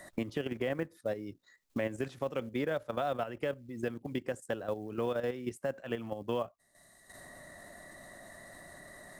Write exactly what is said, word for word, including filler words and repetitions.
ينشغل جامد في ما ينزلش فتره كبيره، فبقى بعد كده بي- زي ما يكون بيكسل او اللي هو ايه يستثقل الموضوع.